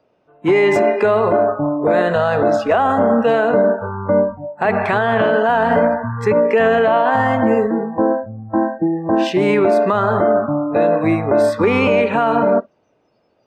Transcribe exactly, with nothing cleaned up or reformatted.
Years ago, when I was younger, I kinda liked a girl I knew. She was mine, and we were sweethearts.